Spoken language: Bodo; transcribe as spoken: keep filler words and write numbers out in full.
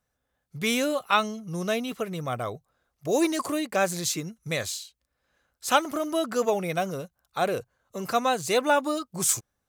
बेयो आं नुनायनिफोरनि मादाव बयनिख्रुइ गाज्रिसिन मेस। सानफ्रोमबो गोबाव नेनाङो आरो ओंखामा जेब्लाबो गुसु!